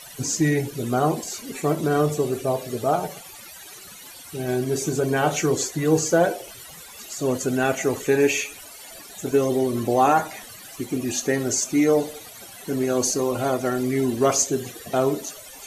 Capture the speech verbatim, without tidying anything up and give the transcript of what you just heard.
You can see the mounts, the front mounts over top of the back. And this is a natural steel set, so it's a natural finish. It's available in black. You can do stainless steel. And we also have our new rusted out